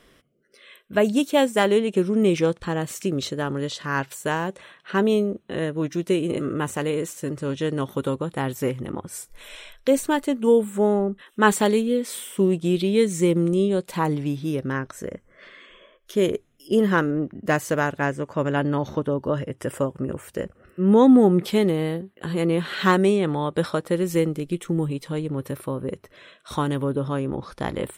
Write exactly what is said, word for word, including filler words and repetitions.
و یکی از دلایلی که رو نژاد پرستی میشه در موردش حرف زد همین وجود این مسئله استنتاج ناخودآگاه در ذهن ماست. قسمت دوم مسئله سوگیری ضمنی یا تلویحی مغزه که این هم دست بر قضا کاملا ناخودآگاه اتفاق میفته. ما ممکنه، یعنی همه ما به خاطر زندگی تو محیط‌های متفاوت، خانواده‌های مختلف،